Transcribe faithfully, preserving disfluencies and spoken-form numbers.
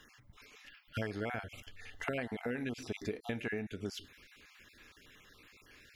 I laughed, trying earnestly to enter into the